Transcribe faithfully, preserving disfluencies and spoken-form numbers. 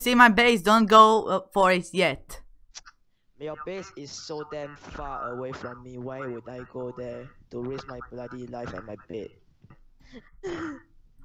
See my base, don't go for it yet. Your base is so damn far away from me, why would I go there to risk my bloody life and my bed?